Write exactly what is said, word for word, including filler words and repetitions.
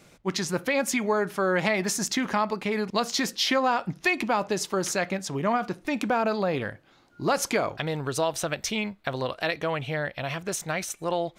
which is the fancy word for, hey, this is too complicated. Let's just chill out and think about this for a second so we don't have to think about it later. Let's go. I'm in Resolve seventeen. I have a little edit going here, and I have this nice little